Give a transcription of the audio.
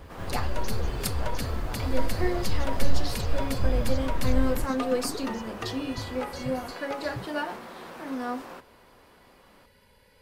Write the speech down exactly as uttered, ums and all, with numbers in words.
Yeah. I did a curve, had a bunch of stickers, but I didn't. I know it sounds really stupid, like, geez, you have to do all the courage after that. I don't know.